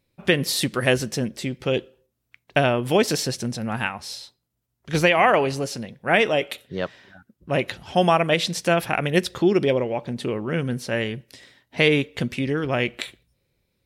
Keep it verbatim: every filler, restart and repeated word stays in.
I've been super hesitant to put uh, voice assistants in my house because they are always listening, right? Like, yep. like home automation stuff. I mean, it's cool to be able to walk into a room and say, hey, computer, like,